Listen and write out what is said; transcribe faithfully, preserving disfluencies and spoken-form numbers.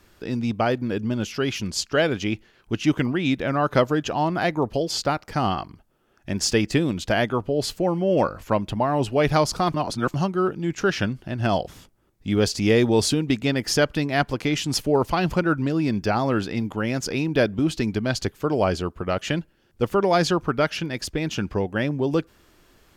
in the Biden administration's strategy, which you can read in our coverage on agripulse dot com. And stay tuned to AgriPulse for more from tomorrow's White House Conference on Hunger, Nutrition, and Health. The U S D A will soon begin accepting applications for five hundred million dollars in grants aimed at boosting domestic fertilizer production. The Fertilizer Production Expansion Program will look